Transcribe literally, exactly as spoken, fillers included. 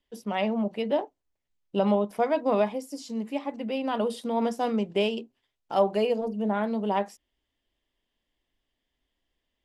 معاهم وكده، لما بتفرج ما بحسش ان في حد باين على وشه ان هو مثلا متضايق او جاي غصب عنه، بالعكس.